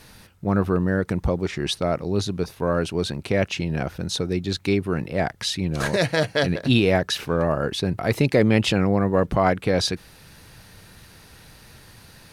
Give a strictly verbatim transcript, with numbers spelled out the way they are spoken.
one of her American publishers thought Elizabeth Ferrars wasn't catchy enough, and so they just gave her an X, you know, an E X Ferrars. And I think I mentioned on one of our podcasts that